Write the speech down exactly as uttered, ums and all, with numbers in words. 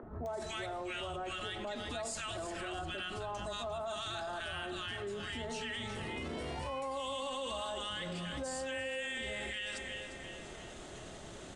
Quite well, well, but I give myself, myself hell at the drop of a hat I'm preaching. All I can say